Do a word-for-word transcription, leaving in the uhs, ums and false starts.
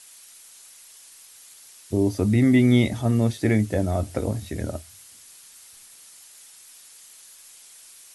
そうそう、ビンビンに反応してるみたいなのあったかもしれない。